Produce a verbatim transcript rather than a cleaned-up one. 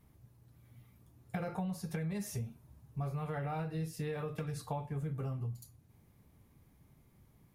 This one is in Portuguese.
Era como se tremesse, mas na verdade esse era o telescópio vibrando.